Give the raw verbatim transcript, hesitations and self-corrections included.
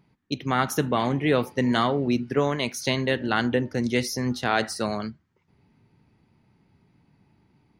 It marks the boundary of the now withdrawn extended London Congestion Charge Zone.